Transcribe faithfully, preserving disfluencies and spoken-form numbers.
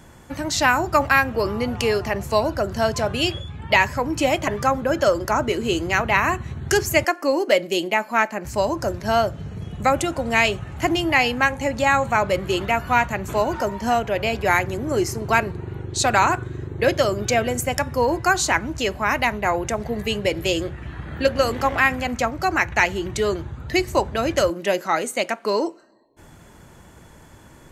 Tháng sáu, Công an quận Ninh Kiều, thành phố Cần Thơ cho biết đã khống chế thành công đối tượng có biểu hiện ngáo đá, cướp xe cấp cứu Bệnh viện Đa khoa thành phố Cần Thơ. Vào trưa cùng ngày, thanh niên này mang theo dao vào Bệnh viện Đa khoa thành phố Cần Thơ rồi đe dọa những người xung quanh. Sau đó, đối tượng trèo lên xe cấp cứu có sẵn chìa khóa đang đậu trong khuôn viên bệnh viện. Lực lượng công an nhanh chóng có mặt tại hiện trường, thuyết phục đối tượng rời khỏi xe cấp cứu.